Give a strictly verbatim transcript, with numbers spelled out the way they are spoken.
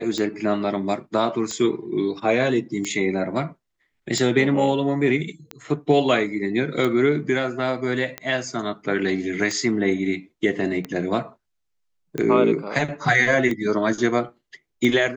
özel planlarım var. Daha doğrusu e, hayal ettiğim şeyler var. Mesela Hı benim hı. oğlumun biri futbolla ilgileniyor. Öbürü biraz daha böyle el sanatlarıyla ilgili, resimle ilgili yetenekleri var. Ee, Harika. Hep hayal ediyorum acaba ileride